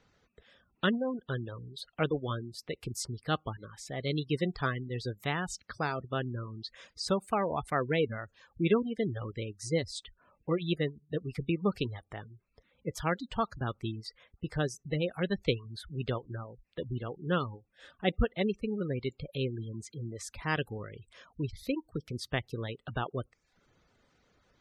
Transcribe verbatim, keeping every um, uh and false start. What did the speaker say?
Unknown unknowns are the ones that can sneak up on us. At any given time, there's a vast cloud of unknowns so far off our radar we don't even know they exist, or even that we could be looking at them. It's hard to talk about these because they are the things we don't know that we don't know. I'd put anything related to aliens in this category. We think we can speculate about what